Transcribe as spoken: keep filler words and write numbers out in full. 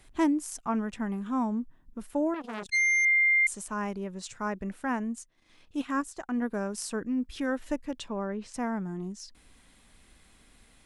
Hence, on returning home, before the society of his tribe and friends, he has to undergo certain purificatory ceremonies.